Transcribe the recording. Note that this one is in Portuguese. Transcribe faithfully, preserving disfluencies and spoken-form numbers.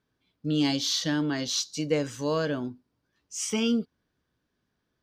Minhas chamas te devoram sem